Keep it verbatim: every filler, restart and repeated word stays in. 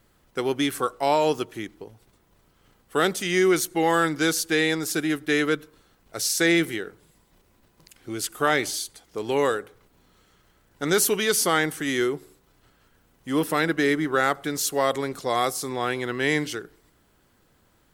that will be for all the people. For unto you is born this day in the city of David a Savior, who is Christ the Lord. And this will be a sign for you. You will find a baby wrapped in swaddling cloths and lying in a manger.